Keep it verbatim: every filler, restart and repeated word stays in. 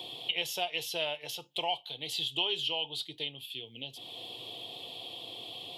essa, essa, essa troca nesses dois jogos que tem no filme, né?